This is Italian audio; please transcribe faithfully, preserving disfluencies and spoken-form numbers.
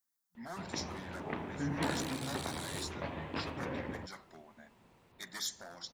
Molti suoi lavori furono esportati all'estero, soprattutto in Giappone, ed esposti